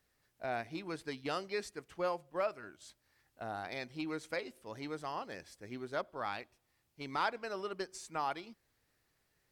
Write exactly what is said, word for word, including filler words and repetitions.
Uh, he was the youngest of twelve brothers, uh, and he was faithful. He was honest. He was upright. He might have been a little bit snotty.